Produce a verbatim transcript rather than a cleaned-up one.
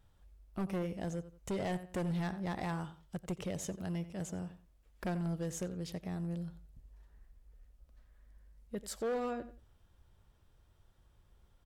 okay, altså det er den her, jeg er, og det kan jeg simpelthen ikke altså gøre noget ved selv, hvis jeg gerne vil? Jeg tror,